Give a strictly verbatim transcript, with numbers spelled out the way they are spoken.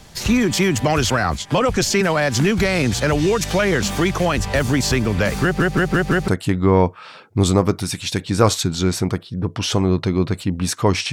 Huge, huge bonus rounds. Moto Casino adds new games and awards players free coins every single day. Rip, rip, rip, rip, rip. Takiego, no że nawet to jest jakiś taki zaszczyt, że jestem taki dopuszczony do tego, takiej bliskości